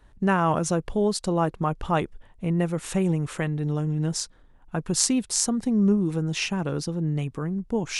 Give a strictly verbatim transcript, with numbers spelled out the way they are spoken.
Now, as I paused to light my pipe, a never-failing friend in loneliness, I perceived something move in the shadows of a neighbouring bush.